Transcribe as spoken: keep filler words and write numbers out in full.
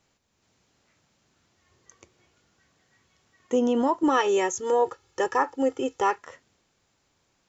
ты не мог майя смог да как мы и так